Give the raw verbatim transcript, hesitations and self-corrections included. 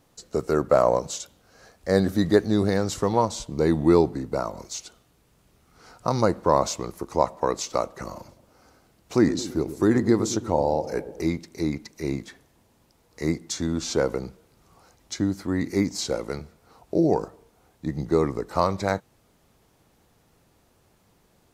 that they're balanced. And if you get new hands from us, they will be balanced. I'm Mike Brossman for clock parts dot com. Please feel free to give us a call at eight eight eight, eight two seven, two three eight seven, or you can go to the contact